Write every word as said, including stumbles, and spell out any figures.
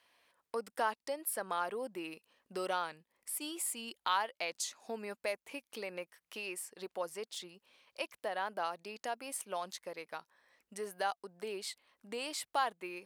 ਉਦਘਾਟਨ ਸਮਾਰੋਹ ਦੇ ਦੌਰਾਨ ਸੀ C R H homeopathic clinic case ਰਿਪੋਜ਼ਿਟਰੀ ਇੱਕ ਤਰ੍ਹਾਂ ਦਾ ਡੇਟਾਬੇਸ ਲਾਂਚ ਕਰੇਗਾ, ਜਿਸ ਦਾ ਉਦੇਸ਼ ਦੇਸ਼ ਭਰ ਦੇ